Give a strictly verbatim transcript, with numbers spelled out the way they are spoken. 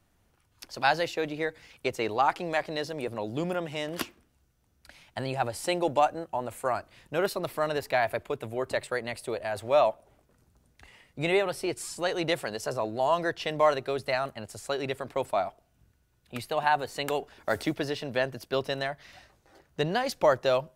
So as I showed you here, it's a locking mechanism. You have an aluminum hinge, and then you have a single button on the front. Notice on the front of this guy, if I put the Vortex right next to it as well, you're going to be able to see it's slightly different. This has a longer chin bar that goes down, and it's a slightly different profile. You still have a single or two position vent that's built in there. The nice part, though,